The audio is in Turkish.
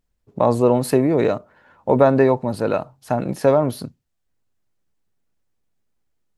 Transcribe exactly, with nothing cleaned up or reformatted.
Bazıları onu seviyor ya. O bende yok mesela. Sen sever misin?